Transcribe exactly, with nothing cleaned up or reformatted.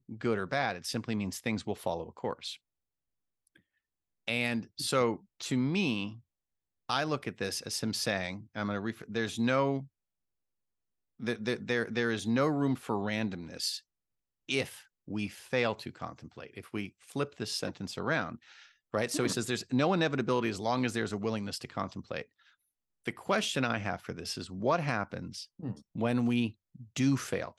good or bad. It simply means things will follow a course. And so to me, I look at this as him saying, I'm going to refer, there's no, there, there, there is no room for randomness if we fail to contemplate, if we flip this sentence around, right? So he says there's no inevitability as long as there's a willingness to contemplate. The question I have for this is what happens when we do fail